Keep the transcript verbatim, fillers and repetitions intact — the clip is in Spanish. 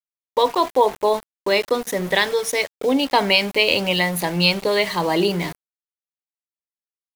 Poco a poco fue concentrándose únicamente en el lanzamiento de jabalina.